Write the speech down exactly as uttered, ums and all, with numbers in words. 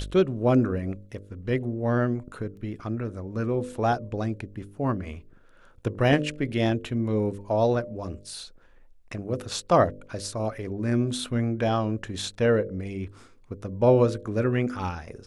stood wondering if the big worm could be under the little flat blanket before me, the branch began to move all at once, and with a start I saw a limb swing down to stare at me with the boa's glittering eyes.